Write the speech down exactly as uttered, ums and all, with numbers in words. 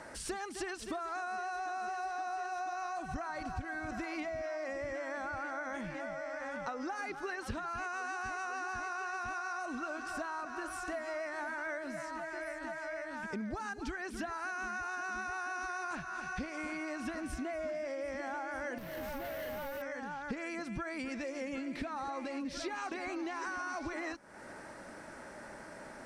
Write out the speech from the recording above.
Senses fall right through the air. A lifeless heart looks up the stairs. In wondrous awe, he is ensnared. He is breathing, calling, shouting now with